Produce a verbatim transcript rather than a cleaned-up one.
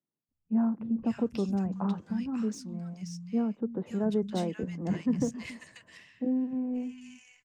いや、聞いたいや、ことない。聞いたこあ、とないか、そうなんですそうなんでね。すね。いや、ちょっといや、調べちょっと調たいですね。べたいですね。ええ。ええ。